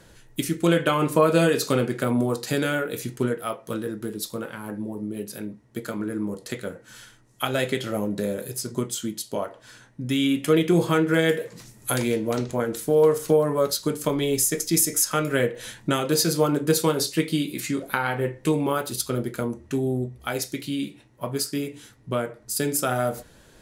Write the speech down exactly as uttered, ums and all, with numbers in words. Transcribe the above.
If you pull it down further, it's going to become more thinner. If you pull it up a little bit, it's going to add more mids and become a little more thicker. I like it around there. It's a good sweet spot. The twenty-two hundred, again, one point four four works good for me. sixty-six hundred. Now this is one, this one is tricky. If you add it too much, it's going to become too ice picky, obviously. But since I have